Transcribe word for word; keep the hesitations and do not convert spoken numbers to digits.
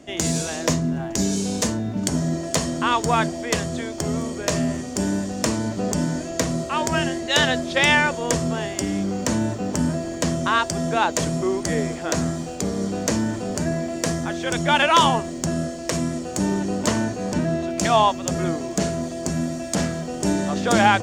Last night I wasn't feeling too groovy. I went and done a terrible thing. I forgot to boogie, huh? I should have got it on. It's a cure for the blues. I'll show you how.